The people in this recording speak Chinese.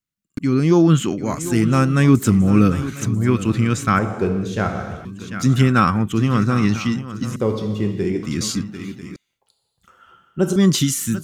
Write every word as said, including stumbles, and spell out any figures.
有人又问说，哇塞，那那又怎么了？怎么又昨天又杀一根下来？今天啊，然后昨天晚上延续一直到今天的一个跌势。那这边其实